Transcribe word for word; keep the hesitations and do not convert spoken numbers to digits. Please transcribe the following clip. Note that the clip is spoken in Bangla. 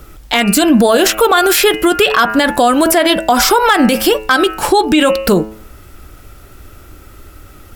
একজন বয়স্ক মানুষের প্রতি আপনার কর্মচারীর অসম্মান দেখে আমি খুব বিরক্ত।